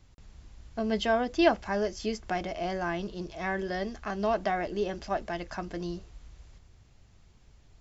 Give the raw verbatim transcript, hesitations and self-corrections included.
a majority of pilots used by the airline in Ireland are not directly employed by the company